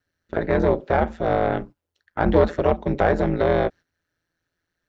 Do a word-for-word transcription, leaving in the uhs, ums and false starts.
في أجازة وبتاع، فعندي وقت فراغ كنت عايز أملاه